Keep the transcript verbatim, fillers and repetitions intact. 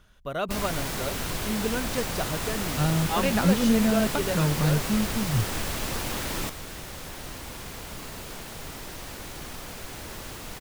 पराभवानंतर इंग्लंडच्या चाहत्यांनी आम्हाला शिवीगाळ केल्यानंतर